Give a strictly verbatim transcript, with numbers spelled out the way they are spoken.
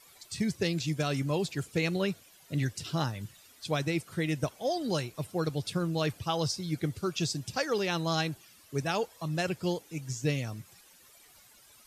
two things you value most, your family and your time. That's why they've created the only affordable term life policy you can purchase entirely online without a medical exam.